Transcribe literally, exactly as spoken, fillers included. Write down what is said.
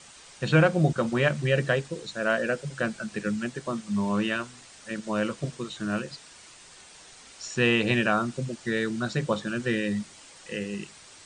Eso era como que muy, muy arcaico, o sea, era, era como que an- anteriormente cuando no había eh, modelos computacionales, se generaban como que unas ecuaciones de, eh,